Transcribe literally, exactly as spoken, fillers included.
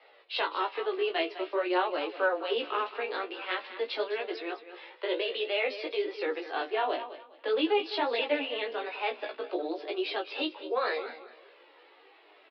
shall offer the Levites before Yahweh for a wave offering on behalf of the children of Israel, that it may be theirs to do the service of Yahweh. The Levites shall lay their hands on the heads of the bulls, and you shall take one